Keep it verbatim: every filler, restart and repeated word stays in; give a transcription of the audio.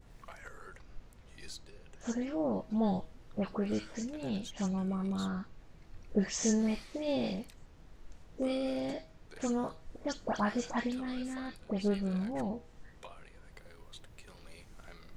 それをもう翌日にそのまま薄めて、でそのちょっと味足りないなって部分を